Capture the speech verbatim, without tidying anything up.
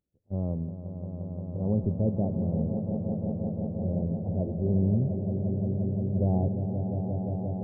Um, and I went to bed that night, and I had a dream that